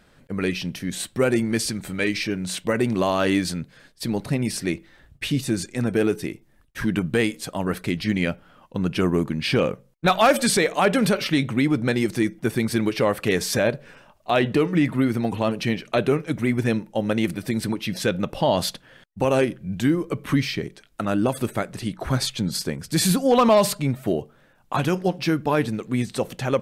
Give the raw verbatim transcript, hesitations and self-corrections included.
in relation to spreading misinformation, spreading lies, and simultaneously Peter's inability to debate R F K Junior on the Joe Rogan show. Now, I have to say, I don't actually agree with many of the, the things in which R F K has said. I don't really agree with him on climate change. I don't agree with him on many of the things in which you've said in the past. But I do appreciate, and I love the fact that he questions things. This is all I'm asking for. I don't want Joe Biden that reads off a teleprompter